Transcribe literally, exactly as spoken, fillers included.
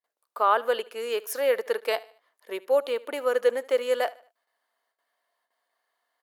கால் வலிக்கு எக்ஸ்ரே எடுத்திருக்கேன். ரிப்போர்ட் எப்படி வருதுன்னு தெரியல.